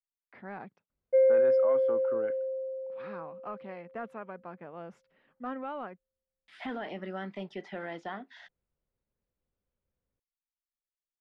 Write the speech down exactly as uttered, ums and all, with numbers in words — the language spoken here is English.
Correct. That is also correct. Wow. Okay, that's on my bucket list. Manuela. Hello, everyone. Thank you, Teresa.